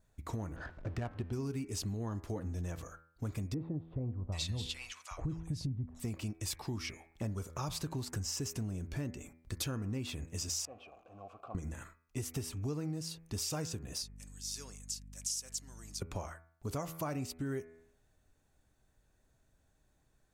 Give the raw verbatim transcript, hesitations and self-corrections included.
Corner. Adaptability is more important than ever. When conditions change without notice, change without quick notice. Strategic thinking is crucial. And with obstacles consistently impending, determination is essential in overcoming them. It's this willingness, decisiveness, and resilience that sets Marines apart. With our fighting spirit,